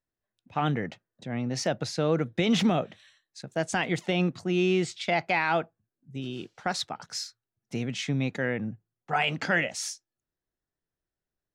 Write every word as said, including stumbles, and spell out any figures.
pondered during this episode of Binge Mode. So if that's not your thing, please check out the Press Box. David Shoemaker and Bryan Curtis.